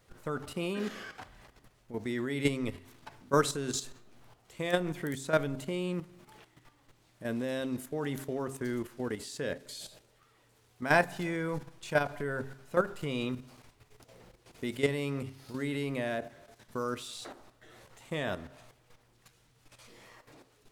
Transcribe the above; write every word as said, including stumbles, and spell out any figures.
thirteen. We'll be reading verses ten through seventeen, and then forty-four through forty-six. Matthew chapter thirteen, beginning reading at verse ten.